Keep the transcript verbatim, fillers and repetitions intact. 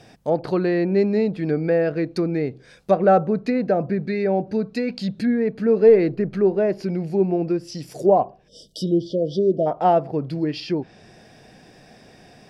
Entre les nénés d'une mère étonnée par la beauté d'un bébé empoté qui pue et pleurait et déplorait ce nouveau monde si froid qui le changeait d'un havre doux et chaud.